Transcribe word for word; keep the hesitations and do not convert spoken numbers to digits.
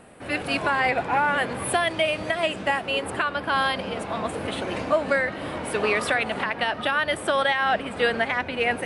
fifty-five on Sunday night. That means Comic-Con is almost officially over. So we are starting to pack up. John is sold out. He's doing the happy dance